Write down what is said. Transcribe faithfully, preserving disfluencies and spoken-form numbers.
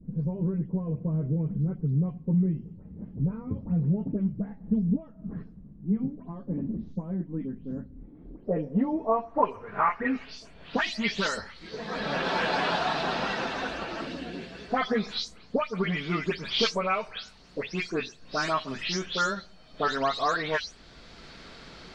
I've already qualified once, and that's enough for me. Now I want them back to work. You are an inspired leader, sir. And you are full of it, Hopkins. Thank you, sir. Hopkins, what do we need to do to get the shipment out? If you could sign off on the shoe, sir. Sergeant Ross already has...